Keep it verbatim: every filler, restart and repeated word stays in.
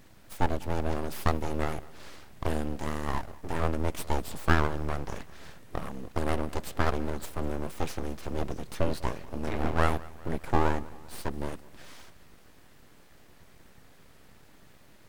footage maybe on a Sunday night, and uh, they're on the mixtapes the following Monday. Um, and I don't get spotting notes from them officially until maybe the Tuesday, and then I write, record, submit.